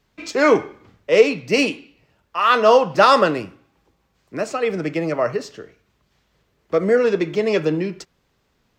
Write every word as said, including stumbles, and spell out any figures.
two A D, Anno Domini. And that's not even the beginning of our history, but merely the beginning of the New Testament.